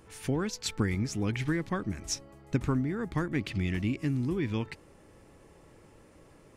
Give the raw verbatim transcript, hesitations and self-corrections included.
Forest Springs Luxury Apartments, the premier apartment community in Louisville.